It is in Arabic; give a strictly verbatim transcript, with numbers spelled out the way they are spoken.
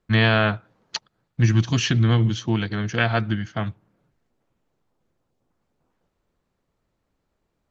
إن هي مش بتخش الدماغ بسهولة كده، مش أي حد بيفهم.